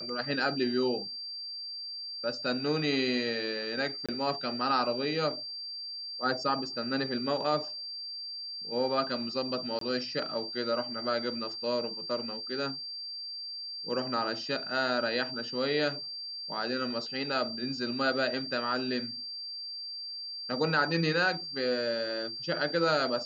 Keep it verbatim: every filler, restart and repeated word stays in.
كانوا رايحين قبل بيوم، فاستنوني هناك في الموقف. كان معانا عربية، واحد صاحبي استناني في الموقف، وهو بقى كان مظبط موضوع الشقة وكده. رحنا بقى جبنا فطار وفطرنا وكده، ورحنا على الشقة ريحنا شوية، وبعدين لما صحينا بننزل المية بقى امتى يا معلم؟ احنا كنا قاعدين هناك في في شقة كده بس